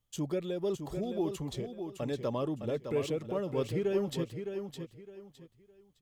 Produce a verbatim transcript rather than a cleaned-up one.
Sugar level ખૂબ ઓછું છે અને તમારું બ્લડ પ્રેશર પણ વધી રહ્યું છે.